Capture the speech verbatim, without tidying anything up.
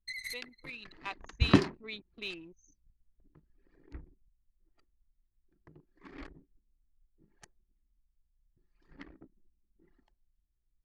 Spin green at C three, please.